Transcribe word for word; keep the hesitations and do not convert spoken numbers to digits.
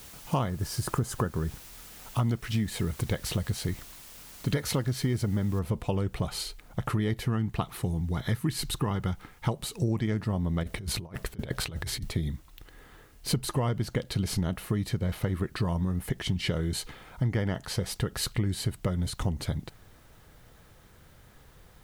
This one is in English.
Hi, this is Chris Gregory. I'm the producer of The Dex Legacy. The Dex Legacy is a member of Apollo Plus, a creator-owned platform where every subscriber helps audio drama makers like the Dex Legacy team. Subscribers get to listen ad-free to their favourite drama and fiction shows and gain access to exclusive bonus content.